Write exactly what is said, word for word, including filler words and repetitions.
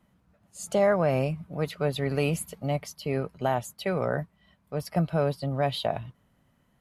"Stairway", which was released next to "Last Tour", was composed in Russia.